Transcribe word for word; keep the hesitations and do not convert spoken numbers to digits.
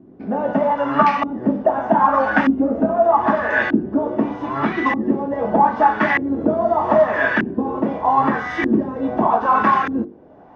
낮에는 맘은 다 사로 인터서러 꽃이 식히고 전에 화샷 때는 서러 밤이 오면 심장이 터져버리는